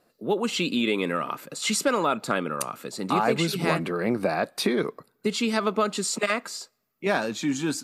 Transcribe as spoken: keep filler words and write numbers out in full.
What was she eating in her office? She spent a lot of time in her office. And do you think I was she had, wondering that, too. Did she have a bunch of snacks? Yeah, she was just